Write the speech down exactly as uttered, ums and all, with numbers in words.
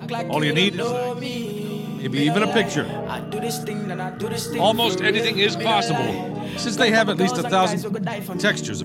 All you need is maybe even a picture. Almost anything is possible, since they have at least a thousand textures.